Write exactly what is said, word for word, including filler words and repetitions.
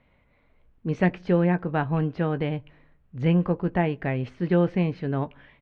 三崎町役場本町で全国大会出場選手の